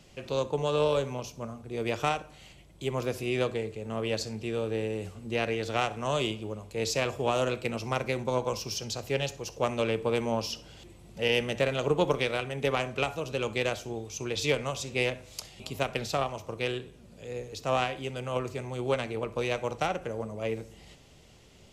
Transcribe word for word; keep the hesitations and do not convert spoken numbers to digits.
Todo cómodo, hemos bueno, querido viajar y hemos decidido que, que no había sentido de, de arriesgar, ¿no? Y bueno, que sea el jugador el que nos marque un poco con sus sensaciones, pues cuando le podemos eh, meter en el grupo, porque realmente va en plazos de lo que era su, su lesión, ¿no? Así que quizá pensábamos, porque él eh, estaba yendo en una evolución muy buena, que igual podía cortar, pero bueno, va a ir